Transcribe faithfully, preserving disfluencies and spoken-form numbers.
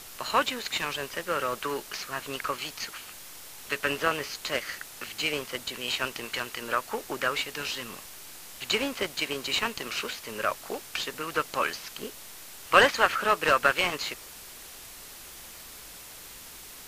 Pochodził z książęcego rodu Sławnikowiców. Wypędzony z Czech w dziewięćset dziewięćdziesiątym piątym roku udał się do Rzymu. W dziewięćset dziewięćdziesiątym szóstym roku przybył do Polski. Bolesław Chrobry, obawiając się